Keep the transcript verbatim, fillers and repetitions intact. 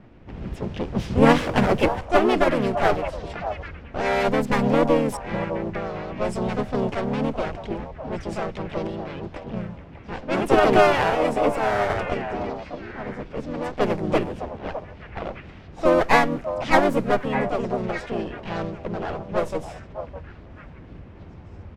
Yeah, I'm okay. Tell me about a new project. Uh, there's Bangalore Days, and uh, there's another film called Many Party, which is out on twenty-ninth. Mm. Uh, it's like a, it's, it's a, it's a Telugu. So, um, how is it working in the Telugu industry um, versus